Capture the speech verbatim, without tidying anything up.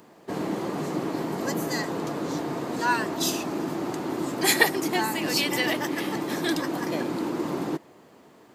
What's that? Lunch. Lunch. Just see what you're doing. Okay.